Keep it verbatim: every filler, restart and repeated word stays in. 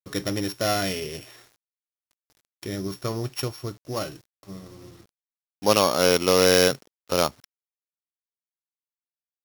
que también está eh, que me gustó mucho fue ¿cuál? Um... Bueno, eh, lo de... Espera.